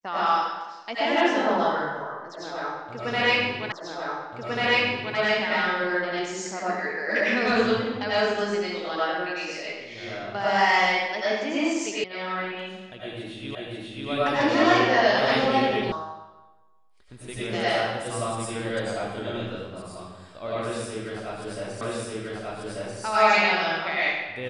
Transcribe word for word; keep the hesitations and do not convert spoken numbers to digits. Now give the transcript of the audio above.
thought, I think that's what I'll learn for as well. Because when I when as well. Because when I when I found her and I discovered her, I was I was listening to a lot of her music. Yeah. But like it didn't stick, you know what I mean? I get you. I get you. I feel like the I feel like and cigarettes, the song cigarettes after the song. Or just cigarettes after sex. Or just cigarettes after sex. Oh, I know them. Okay.